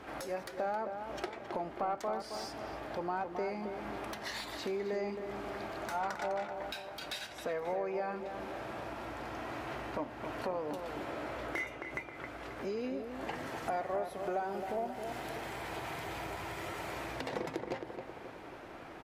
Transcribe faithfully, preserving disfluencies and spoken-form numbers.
Ya está con papas, tomate, chile, ajo, cebolla, to todo. Y arroz blanco.